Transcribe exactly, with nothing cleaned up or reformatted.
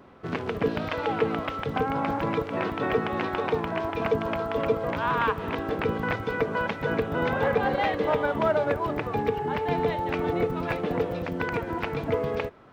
Me muero de gusto.